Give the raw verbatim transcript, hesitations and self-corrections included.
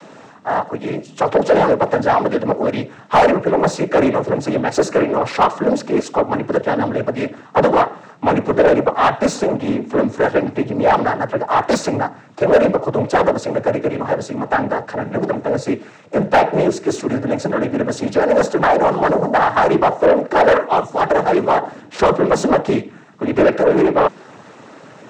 ꯑꯩꯈꯣꯏꯒꯤ ꯆꯥꯎꯊꯣꯛꯆꯅꯤꯡꯉꯥꯏ ꯇꯟꯖꯥ ꯑꯃꯒꯤꯗꯃꯛ ꯑꯣꯏꯔꯤ ꯍꯥꯏꯔꯤꯕ ꯐꯤꯂꯝ ꯑꯁꯤ ꯀꯔꯤꯅꯣ ꯐꯤꯂꯝꯁꯤꯒꯤ ꯃꯦꯁꯦꯖ ꯀꯔꯤꯅꯣ ꯁꯣꯔꯠ ꯐꯤꯂꯝꯁꯀꯤ ꯁ꯭ꯀꯣꯞ ꯃꯅꯤꯄꯨꯔꯗ ꯀꯌꯥ ꯌꯥꯝ ꯂꯩꯕꯒꯦ ꯑꯗꯨꯒ ꯃꯅꯤꯄꯨꯔꯗ ꯂꯩꯔꯤꯕ ꯑꯥꯔꯇꯤꯁꯁꯤꯡꯒꯤ ꯐꯤꯂꯝ ꯐ꯭ꯔꯦꯇꯔꯅꯤꯇꯤꯒꯤ ꯃꯤꯌꯥꯝꯅ ꯅꯠꯇ꯭ꯔꯒ ꯑꯥꯔꯇꯤꯁꯁꯤꯡꯅ ꯊꯦꯡꯅꯔꯤꯕ ꯈꯨꯗꯣꯡꯆꯥꯗꯕꯁꯤꯡꯅ ꯀꯔꯤ ꯀꯔꯤꯅꯣ ꯍꯥꯏꯕꯁꯤꯒꯤ ꯃꯇꯥꯡꯗ ꯈꯟꯅ ꯅꯩꯅꯕꯒꯤꯗꯃꯛꯇ ꯉꯁꯤ ꯏꯝꯄꯦꯛ ꯅ꯭ꯌꯨꯁꯀꯤ ꯁ꯭ꯇꯨꯗꯤꯑꯣꯗ ꯂꯦꯡꯁꯤꯟꯗꯨꯅ ꯂꯩꯕꯤꯔꯤꯕꯁꯤ ꯖꯣꯏꯅꯤꯡ ꯑꯁ ꯇꯨꯅꯥꯏꯠ ꯑꯣꯟ ꯃꯅꯨꯡꯗ ꯍꯥꯏꯔꯤꯕ ꯐꯤꯂꯝ ꯀꯂꯔ ꯑꯣꯐ ꯋꯥꯇꯔ ꯍꯥꯏꯔꯤꯕ ꯁꯣꯔꯠ ꯐꯤꯂꯝ ꯑꯁꯤꯃꯛꯀꯤ ꯑꯩꯈꯣꯏꯒꯤ ꯗꯤꯔꯦꯛꯇꯔ ꯑꯣꯏꯔꯤꯕ